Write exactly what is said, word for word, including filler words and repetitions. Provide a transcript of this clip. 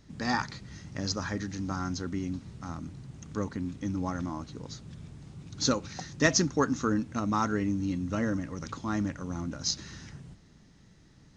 back as the hydrogen bonds are being um, broken in the water molecules. So that's important for uh, moderating the environment or the climate around us.